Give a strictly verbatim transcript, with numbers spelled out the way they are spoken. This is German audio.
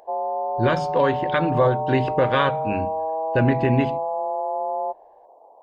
Lasst euch anwaltlich beraten, damit ihr nicht